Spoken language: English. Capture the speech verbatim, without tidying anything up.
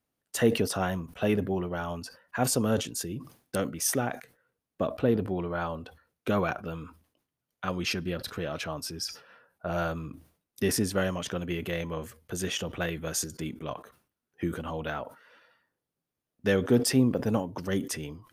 take your time, play the ball around, have some urgency, don't be slack, but play the ball around, go at them, and we should be able to create our chances. Um, this is very much going to be a game of positional play versus deep block. Who can hold out? They're a good team, but they're not a great team.